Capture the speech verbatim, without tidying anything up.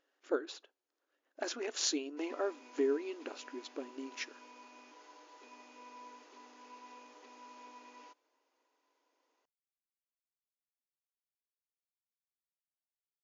First, as we have seen, they are very industrious by nature.